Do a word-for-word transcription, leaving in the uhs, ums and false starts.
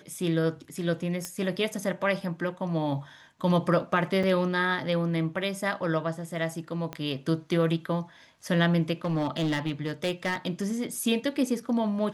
Si lo, si lo tienes, si lo quieres hacer, por ejemplo, como, como pro- parte de una, de una empresa, o lo vas a hacer así como que tú teórico, solamente como en la biblioteca. Entonces siento que sí es como mucho